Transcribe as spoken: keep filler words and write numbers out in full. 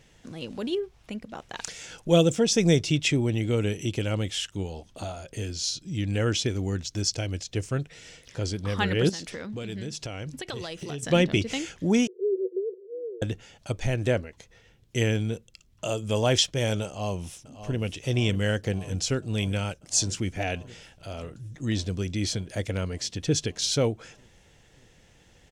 What do you think about that? Well, the first thing they teach you when you go to economics school uh, is you never say the words "this time it's different" because it never one hundred percent is. True. But mm-hmm. in this time, it's like a life lesson. It might don't be. You think? We had a pandemic in uh, the lifespan of pretty much any American, and certainly not since we've had uh, reasonably decent economic statistics. So